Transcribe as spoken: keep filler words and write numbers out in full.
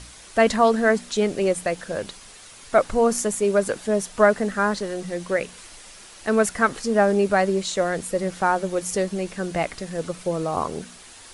They told her as gently as they could, but poor Sissy was at first broken-hearted in her grief, and was comforted only by the assurance that her father would certainly come back to her before long.